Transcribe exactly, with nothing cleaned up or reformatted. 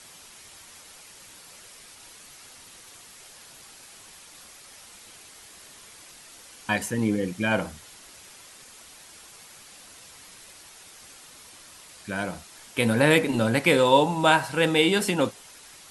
A ese nivel, claro, claro. Que no le, no le quedó más remedio, sino